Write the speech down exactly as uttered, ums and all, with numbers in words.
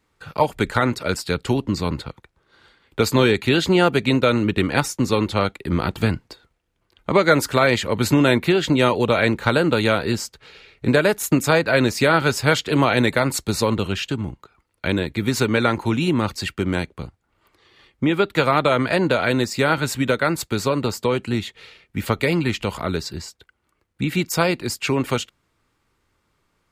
auch bekannt als der Totensonntag. Das neue Kirchenjahr beginnt dann mit dem ersten Sonntag im Advent. Aber ganz gleich, ob es nun ein Kirchenjahr oder ein Kalenderjahr ist, in der letzten Zeit eines Jahres herrscht immer eine ganz besondere Stimmung. Eine gewisse Melancholie macht sich bemerkbar. Mir wird gerade am Ende eines Jahres wieder ganz besonders deutlich, wie vergänglich doch alles ist. Wie viel Zeit ist schon verstrichen?